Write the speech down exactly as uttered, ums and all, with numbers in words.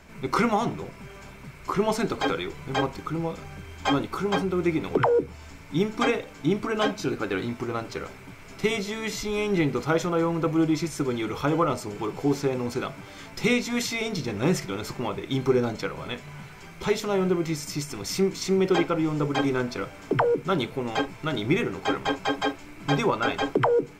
え、車あんの？車選択ってあるよ。え、待って、車、何？車選択できるのこれ。インプレ、インプレなんちゃらって書いてある。インプレなんちゃら。低重心エンジンと対象な フォーダブリューディー システムによるハイバランスを誇る高性能セダン。低重心エンジンじゃないですけどね、そこまで。インプレなんちゃらはね。対象な フォーダブリューディー システム、シン、シンメトリカル フォーダブリューディー なんちゃら。何この、何見れるのこれも。ではないの。